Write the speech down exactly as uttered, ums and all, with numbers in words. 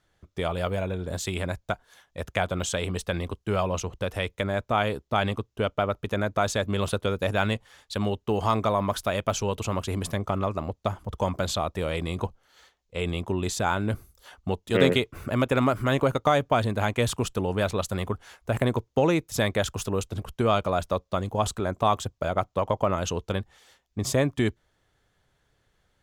potentiaalia vielä edelleen siihen, että, että käytännössä ihmisten niin kuin työolosuhteet heikkenee tai, tai niin kuin työpäivät pitenee tai se, että milloin sitä työtä tehdään, niin se muuttuu hankalammaksi tai epäsuotuisammaksi ihmisten kannalta, mutta, mutta kompensaatio ei, niin kuin, ei niin kuin lisäänny. Mutta jotenkin, en mä tiedä, mä, mä niin kuin ehkä kaipaisin tähän keskusteluun vielä sellaista, niin kuin, tai ehkä niin kuin poliittiseen keskusteluun, josta niin kuin työaikalaista ottaa niin kuin askeleen taaksepäin ja katsoo kokonaisuutta, niin, niin sen tyyppi